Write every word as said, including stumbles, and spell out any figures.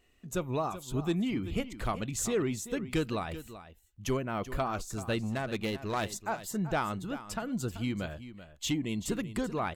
of laughs with the new hit comedy series, The Good Life. Join our cast as they navigate life's ups and downs with tons of humor. Tune in to The Good Life